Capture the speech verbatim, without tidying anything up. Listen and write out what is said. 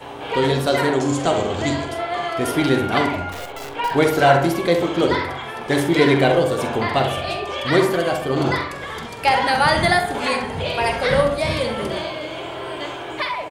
Soy el salsero Gustavo Rodríguez. Desfiles náuticos, muestra artística y folclórica, desfile de carrozas y comparsas, muestra gastronómica. Carnaval de la Subienda para Colombia y el mundo.